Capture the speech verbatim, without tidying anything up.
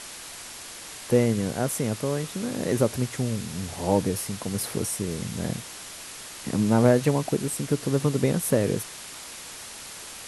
Tenho, assim, atualmente não é exatamente um, um hobby, assim, como se fosse, né? É, na verdade é uma coisa, assim, que eu tô levando bem a sério.